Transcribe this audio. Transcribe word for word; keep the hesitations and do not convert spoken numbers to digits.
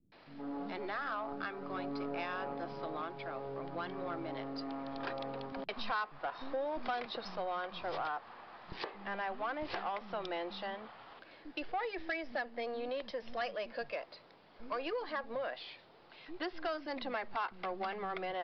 And now I'm going to add the cilantro for one more minute. I chopped the whole bunch of cilantro up. And I wanted to also mention, before you freeze something, you need to slightly cook it, or you will have mush. This goes into my pot for one more minute.